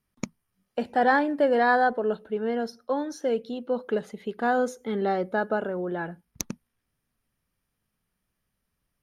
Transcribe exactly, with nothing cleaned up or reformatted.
Estará integrada por los primeros once equipos clasificados en la etapa regular.